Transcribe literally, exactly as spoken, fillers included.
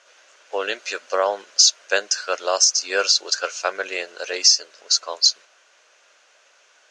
Olympia Brown spent her last years with her family in Racine, Wisconsin.